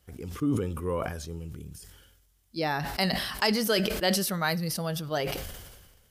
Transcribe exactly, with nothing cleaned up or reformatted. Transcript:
like improve and grow as human beings. Yeah. And I just like, that just reminds me so much of like